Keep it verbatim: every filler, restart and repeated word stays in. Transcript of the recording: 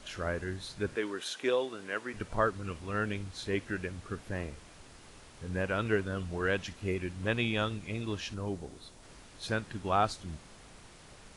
writers that they were skilled in every department of learning, sacred and profane, and that under them were educated many young English nobles, sent to Glastonbury